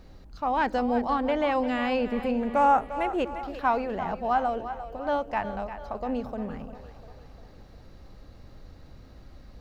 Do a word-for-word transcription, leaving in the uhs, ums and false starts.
เขาอาจจะ move on ได้เร็วไงจริงๆมันก็ไม่ผิดที่เขาอยู่แล้วเพราะว่าเราก็เลิกกันแล้วเขาก็มีคนใหม่